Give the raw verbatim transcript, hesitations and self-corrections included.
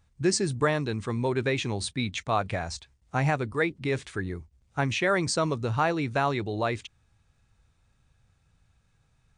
This is Brandon from Motivational Speech Podcast. I have a great gift for you. I'm sharing some of the highly valuable life